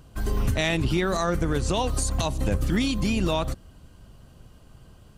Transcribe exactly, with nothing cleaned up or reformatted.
And here are the results of the three D Lotto.